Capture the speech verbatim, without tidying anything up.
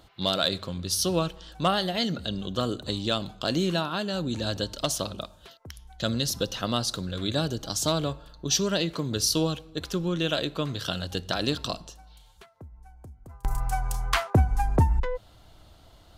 ما رأيكم بالصور؟ مع العلم أنه ضل أيام قليلة على ولادة أصالة. كم نسبة حماسكم لولادة أصالة؟ وشو رأيكم بالصور؟ اكتبوا لي رأيكم بخانة التعليقات.